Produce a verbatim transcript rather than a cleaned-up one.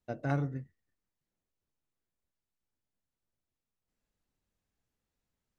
La tarde.